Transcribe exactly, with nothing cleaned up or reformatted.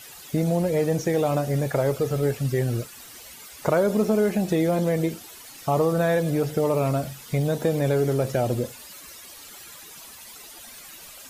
ഈ മൂന്ന് ഏജൻസികളാണ് ഇന്ന് ക്രയോ പ്രിസർവേഷൻ ചെയ്യുന്നത്. ക്രയോ പ്രിസർവേഷൻ ചെയ്യുവാൻ വേണ്ടി അറുപതിനായിരം യു എസ് ഡോളറാണ് ഇന്നത്തെ നിലവിലുള്ള ചാർജ്.